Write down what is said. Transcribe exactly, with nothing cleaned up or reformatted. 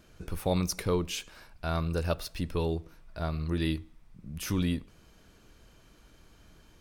a performance coach um, that helps people um, really truly